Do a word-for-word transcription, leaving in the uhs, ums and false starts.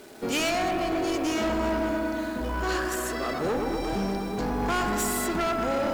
День не день, ах, свобода, ах, свобода.